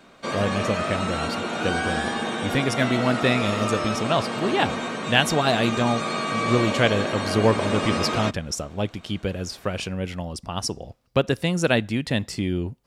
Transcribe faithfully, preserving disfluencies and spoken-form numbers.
Right, next on the calendar house that we're doing. You think it's going to be one thing and it ends up being someone else. Well, yeah. That's why I don't really try to absorb other people's content and stuff. I like to keep it as fresh and original as possible. But the things that I do tend to